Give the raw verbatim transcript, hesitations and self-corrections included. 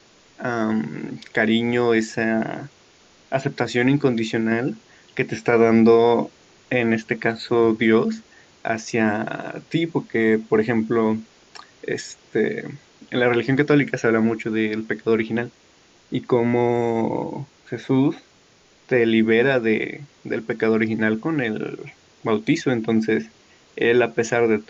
um, cariño, esa aceptación incondicional que te está dando, en este caso, Dios hacia ti, porque, por ejemplo, este, en la religión católica se habla mucho del pecado original y cómo Jesús te libera de, del pecado original con el bautizo. Entonces, él, a pesar de